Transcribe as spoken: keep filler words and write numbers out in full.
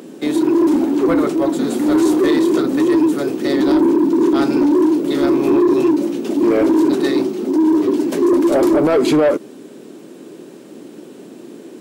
Using woodwork boxes for the space for the pigeons when pairing up and give them more room yeah. for the day. Um, I noticed you like